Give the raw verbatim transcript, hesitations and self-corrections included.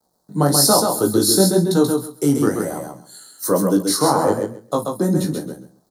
myself a descendant of Abraham, from the tribe of Benjamin.